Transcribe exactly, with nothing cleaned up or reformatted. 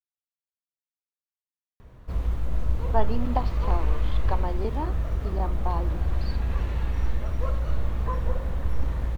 Venim de Saus, Camallera i Llampaies.